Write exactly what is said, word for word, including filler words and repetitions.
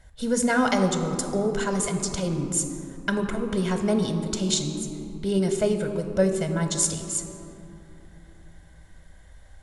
He was now eligible to all palace entertainments, and would probably have many invitations, being a favourite with both their majesties.